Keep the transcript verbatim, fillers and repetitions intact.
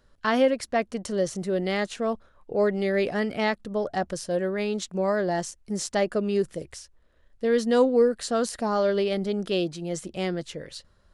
I had expected to listen to a natural, ordinary, unactable episode arranged more or less in steichomuthics. There is no work so scholarly and engaging as the Amateurs.